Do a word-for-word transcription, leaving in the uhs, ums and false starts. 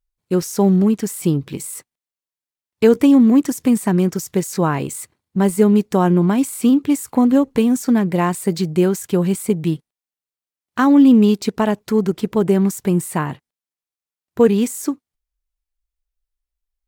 Eu sou muito simples. Eu tenho muitos pensamentos pessoais, mas eu me torno mais simples quando eu penso na graça de Deus que eu recebi. Há um limite para tudo que podemos pensar. Por isso,